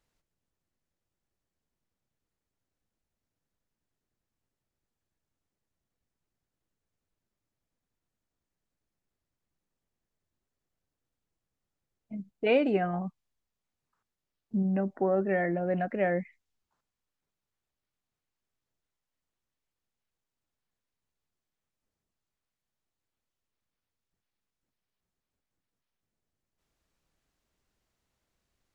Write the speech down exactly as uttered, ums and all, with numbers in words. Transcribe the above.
¿En serio? No puedo creerlo, de no creer.